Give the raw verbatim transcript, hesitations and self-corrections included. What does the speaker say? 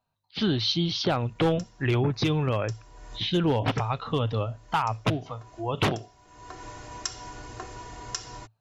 自西向东流经了斯洛伐克的大部分国土。